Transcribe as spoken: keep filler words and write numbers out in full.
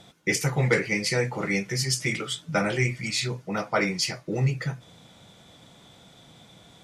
Esta convergencia de corrientes y estilos dan al edificio una apariencia única.